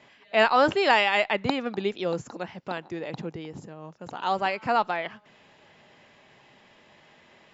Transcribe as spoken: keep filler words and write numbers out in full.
And honestly like I I didn't even believe it was gonna happen until the actual day itself cause I was like kind of like